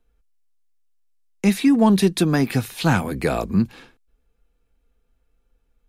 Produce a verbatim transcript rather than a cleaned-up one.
If you wanted to make a flower garden,